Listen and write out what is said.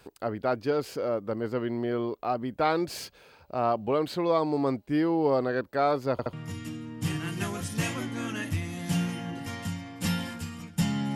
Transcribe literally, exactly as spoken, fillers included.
habitatges eh, de més de vint mil habitants. Eh, volem saludar al momentiu, en aquest cas, a